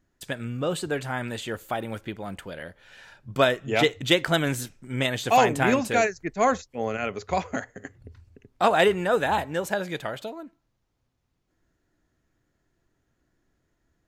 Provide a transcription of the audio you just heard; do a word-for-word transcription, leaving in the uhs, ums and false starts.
spent most of their time this year fighting with people on Twitter. But yeah. J- Jake Clemens managed to oh, find time Neil's to... Nils got his guitar stolen out of his car. Oh, I didn't know that. Nils had his guitar stolen?